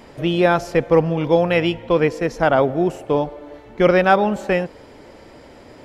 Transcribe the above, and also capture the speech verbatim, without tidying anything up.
días se promulgó un edicto de César Augusto que ordenaba un censo